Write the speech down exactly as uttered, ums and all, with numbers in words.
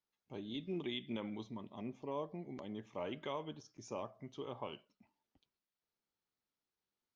Bei jedem Redner muss man anfragen, um eine Freigabe des Gesagten zu erhalten.